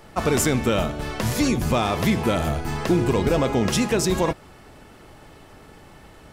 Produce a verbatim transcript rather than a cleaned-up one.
Apresenta Viva a Vida, um programa com dicas e informações.